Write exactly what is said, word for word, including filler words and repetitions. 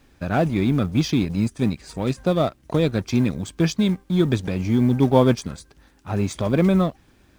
Radio ima više jedinstvenih svojstava koja ga čine uspešnim i obezbeđuju mu dugovečnost, ali istovremeno